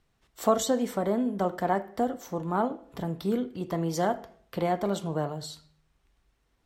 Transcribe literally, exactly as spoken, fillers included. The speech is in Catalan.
Força diferent del caràcter formal, tranquil i tamisat creat a les novel·les.